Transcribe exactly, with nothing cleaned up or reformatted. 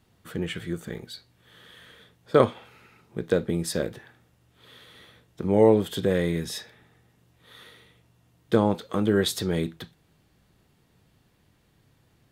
finish a few things. So, with that being said, the moral of today is don't underestimate the